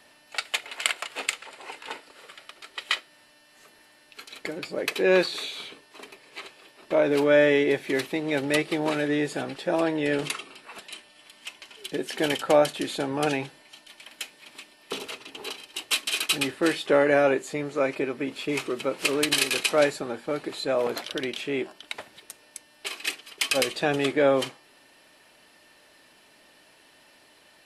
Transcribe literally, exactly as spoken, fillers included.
Goes like this. By the way, if you're thinking of making one of these, I'm telling you, it's going to cost you some money. When you first start out, it seems like it'll be cheaper, but believe me, the price on the Focus Cell is pretty cheap. By the time you go